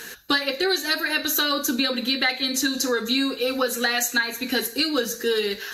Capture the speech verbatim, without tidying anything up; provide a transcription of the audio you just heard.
But if there was ever an episode to be able to get back into to review, it was last night's, because it was good.